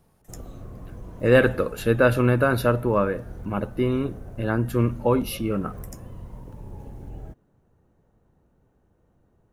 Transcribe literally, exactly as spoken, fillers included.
Ederto, xehetasunetan sartu gabe, Martini erantzun ohi ziona.